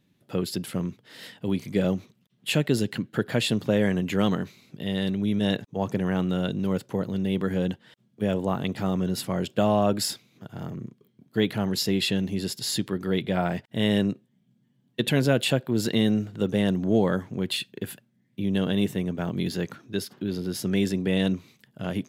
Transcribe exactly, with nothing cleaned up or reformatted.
posted from a week ago. Chuck is a percussion player and a drummer, and we met walking around the North Portland neighborhood. We have a lot in common as far as dogs, um, great conversation. He's just a super great guy. And it turns out Chuck was in the band War, which if you know anything about music, this was this amazing band. Uh, he